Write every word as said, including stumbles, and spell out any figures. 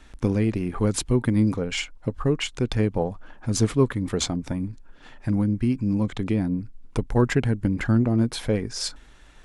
The lady, who had spoken English, approached the table as if looking for something, and when Beaton looked again, the portrait had been turned on its face.